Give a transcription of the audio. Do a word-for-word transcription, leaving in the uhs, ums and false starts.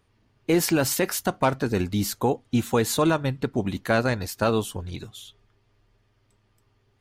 Es la sexta parte del disco y fue solamente publicada en Estados Unidos.